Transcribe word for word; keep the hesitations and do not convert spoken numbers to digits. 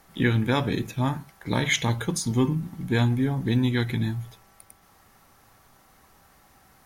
Ihren Werbeetat gleich stark kürzen würden, wären wir weniger genervt.